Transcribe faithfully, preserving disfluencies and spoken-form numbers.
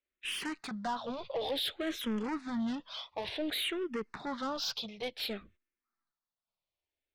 Chaque baron reçoit son revenu en fonction des provinces qu'il détient.